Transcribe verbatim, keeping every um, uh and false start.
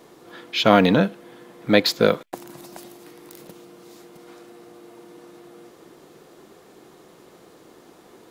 shine in it. It makes the